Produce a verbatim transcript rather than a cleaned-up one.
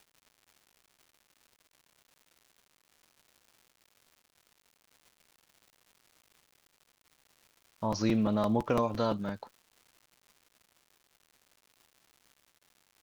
عظيم، أنا ممكن أروح دهب معاكم.